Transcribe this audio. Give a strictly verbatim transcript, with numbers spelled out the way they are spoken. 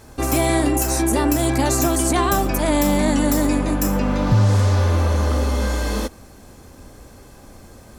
Więc zamykasz rozdział ten.